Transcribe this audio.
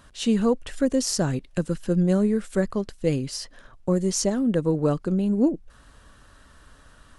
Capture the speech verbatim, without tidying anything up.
She hoped for the sight of a familiar freckled face or the sound of a welcoming whoop.